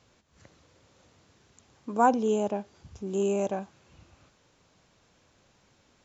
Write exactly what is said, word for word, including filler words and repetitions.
валера лера